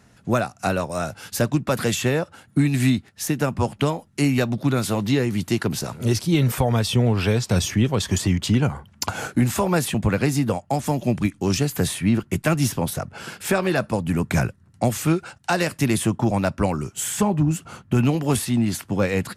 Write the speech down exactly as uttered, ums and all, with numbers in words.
Voilà, alors euh, ça coûte pas très cher, une vie c'est important et il y a beaucoup d'incendies à éviter comme ça. Est-ce qu'il y a une formation au geste à suivre? Est-ce que c'est utile? Une formation pour les résidents, enfants compris, au geste à suivre est indispensable. Fermez la porte du local en feu, alertez les secours en appelant le cent douze. De nombreux sinistres pourraient être